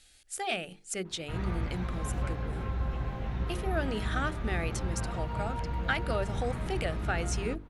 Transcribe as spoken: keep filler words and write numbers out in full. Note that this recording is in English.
"Say," said Jane in an impulse of goodwill, "if you're only half married to Mister Holcroft, I'd go with a whole figure if I was you."